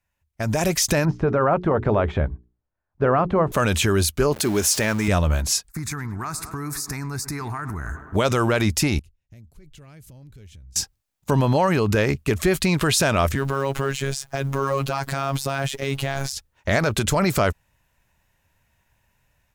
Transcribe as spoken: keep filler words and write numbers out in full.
And that extends to their outdoor collection. Their outdoor furniture is built to withstand the elements, featuring rust-proof stainless steel hardware, weather-ready teak, and quick-dry foam cushions. For Memorial Day, get fifteen percent off your Burrow purchase at burrow dot com slash acast and up to twenty-five percent